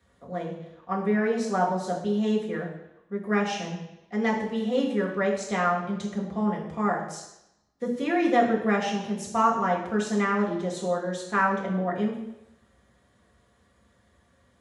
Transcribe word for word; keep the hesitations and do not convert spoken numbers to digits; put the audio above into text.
on various levels of behavior, regression, and that the behavior breaks down into component parts. The theory that regression can spotlight personality disorders found in more in